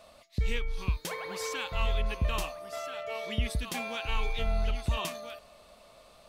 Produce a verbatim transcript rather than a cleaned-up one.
Hip hop, we sat out in the dark. We used to do it out in the park.